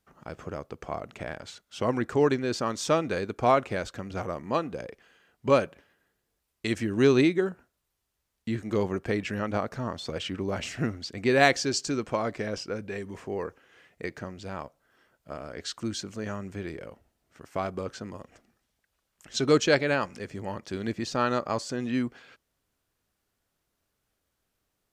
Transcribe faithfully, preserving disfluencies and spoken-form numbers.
I put out the podcast. So I'm recording this on Sunday. The podcast comes out on Monday. But if you're real eager, you can go over to patreon.com slash utilize shrooms and get access to the podcast a day before it comes out, uh, exclusively on video for five bucks a month. So go check it out if you want to. And if you sign up, I'll send you